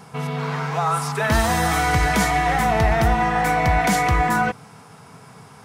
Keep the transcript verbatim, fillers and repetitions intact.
One stand.